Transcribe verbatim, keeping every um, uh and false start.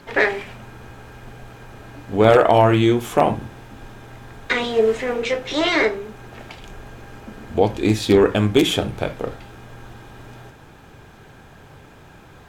Where are you from? I am from Japan. What is your ambition, Pepper?